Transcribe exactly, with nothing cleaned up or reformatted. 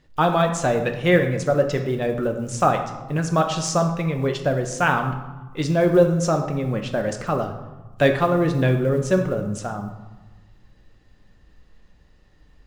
I might say that hearing is relatively nobler than sight, inasmuch as something in which there is sound is nobler than something in which there is colour, though colour is nobler and simpler than sound.